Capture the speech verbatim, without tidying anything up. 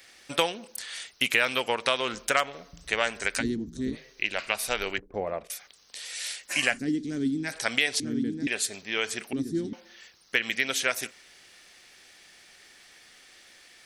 y quedando cortado el tramo que va entre calle Burqué y la plaza de Obispo Galarza. Y la calle Clavellinas también se va a invertir el sentido de circulación, permitiéndose la circulación